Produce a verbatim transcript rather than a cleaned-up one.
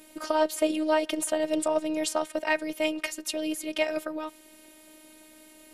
collabs that you like instead of involving yourself with everything, because it's really easy to get overwhelmed.